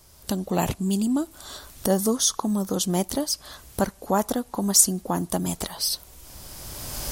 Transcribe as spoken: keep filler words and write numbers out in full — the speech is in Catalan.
rectangular mínima de dos coma dos metres per quatre coma cinquanta metres.